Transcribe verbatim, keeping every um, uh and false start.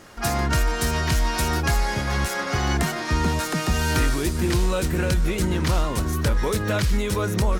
Ты выпила крови немало, с тобой так невозможно.